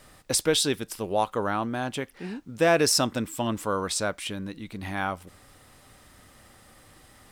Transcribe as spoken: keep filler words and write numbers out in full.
especially if it's the walk around magic, mm-hmm. that is something fun for a reception that you can have.